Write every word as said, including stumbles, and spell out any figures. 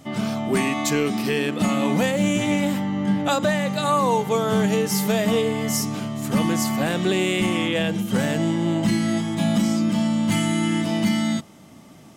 We took him away, a bag over his face, from his family and friends.